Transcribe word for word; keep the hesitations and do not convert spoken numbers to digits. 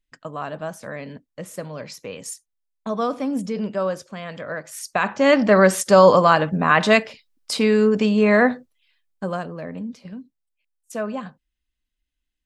a lot of us are in a similar space. Although things didn't go as planned or expected, there was still a lot of magic to the year, a lot of learning too. So yeah.